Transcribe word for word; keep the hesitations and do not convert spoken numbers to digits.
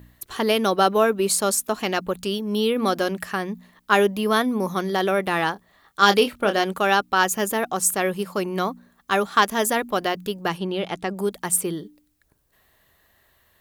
ফালে নৱাবৰ বিশ্বস্ত সেনাপতি মীৰ মদন খান আৰু দিৱান মোহনলালৰ দ্বাৰা আদেশ প্ৰদান কৰা পাঁচ হাজাৰ অশ্বাৰোহী সৈন্য আৰু সাত হাজাৰ পদাতিক বাহিনীৰ এটা গোট আছিল।